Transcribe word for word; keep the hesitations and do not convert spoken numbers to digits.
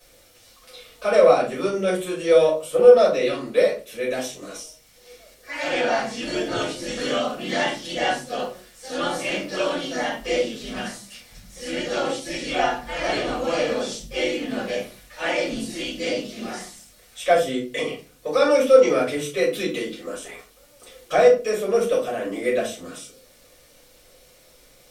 彼は自分の羊をその名で呼んで連れ出します。彼は自分の羊を皆引き出すと、その先頭に立って行きます。すると羊は彼の声を知っているので、彼について行きます。しかし、他の人には決してついていきません。かえってその人から逃げ出します。